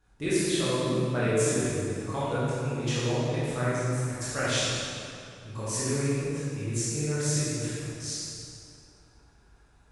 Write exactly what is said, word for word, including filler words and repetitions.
This shows variability in content in which alone can find expression, and considering it in its inner significance.